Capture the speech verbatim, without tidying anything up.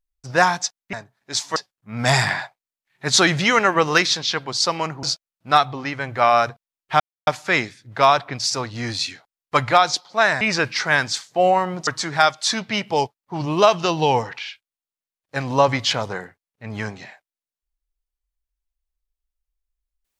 That is for man. And so if you're in a relationship with someone who does not believe in God, have, have faith. God can still use you. But God's plan is a transformed to have two people who love the Lord and love each other in union.